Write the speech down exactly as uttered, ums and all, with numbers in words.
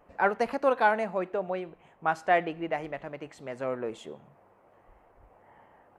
আৰু তেখেতৰ কাৰণে হয়তো মই মাষ্টাৰ ডিগ্ৰীত আহি মেথামেটিক্স মেজৰ লৈছোঁ